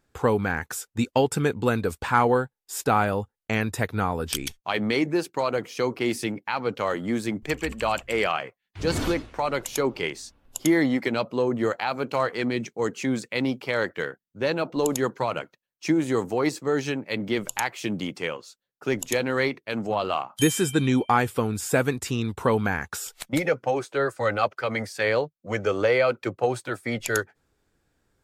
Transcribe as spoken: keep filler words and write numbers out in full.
Pro Max, the ultimate blend of power, style, and technology. I made this product showcasing avatar using Pipit dot A I. Just click Product Showcase. Here you can upload your avatar image or choose any character. Then upload your product. Choose your voice version and give action details. Click Generate and voila. This is the new iPhone seventeen Pro Max. Need a poster for an upcoming sale? With the Layout to Poster feature,